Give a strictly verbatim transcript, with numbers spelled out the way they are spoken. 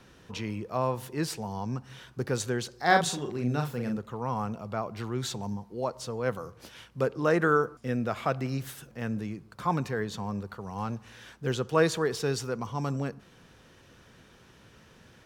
of Islam, because there's absolutely nothing in the Quran about Jerusalem whatsoever. But later in the hadith and the commentaries on the Quran, there's a place where it says that Muhammad went